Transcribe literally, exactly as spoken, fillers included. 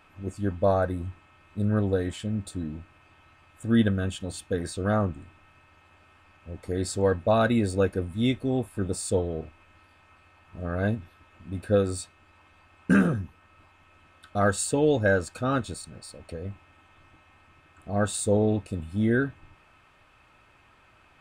with your body in relation to three-dimensional space around you. Okay, so our body is like a vehicle for the soul. All right, because our soul has consciousness. Okay, our soul can hear,